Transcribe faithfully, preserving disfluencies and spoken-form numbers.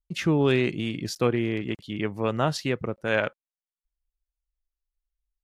чули, і історії, які в нас є про те,